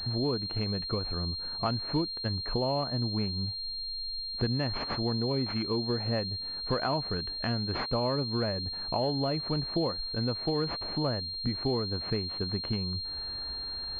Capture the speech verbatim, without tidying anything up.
Wood came at Guthrum, on foot and claw and wing. The nests were noisy overhead, for Alfred and the Star of Red. All life went forth, and the forest fled before the face of the king.